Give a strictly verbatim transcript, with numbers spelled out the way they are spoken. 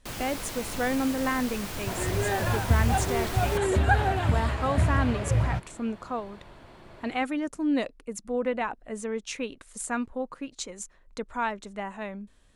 Beds were thrown on the landing faces of the grand staircase, where whole families crept from the cold, and every little nook is boarded up as a retreat for some poor creatures deprived of their home.